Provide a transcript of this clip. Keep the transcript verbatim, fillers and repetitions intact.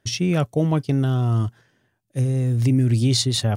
ή ακόμα και να ε, δημιουργήσεις